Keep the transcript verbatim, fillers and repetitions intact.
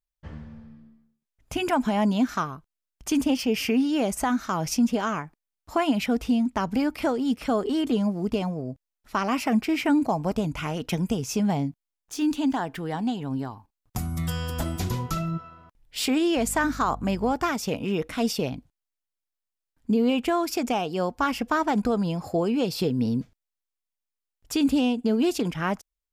听众朋友您好，今天是十一月三号星期二，欢迎收听 W Q E Q 一零五点五 法拉盛之声广播电台整点新闻。今天的主要内容有：十一月三号美国大选日开选，纽约州现在有八十八万多名活跃选民。今天纽约警察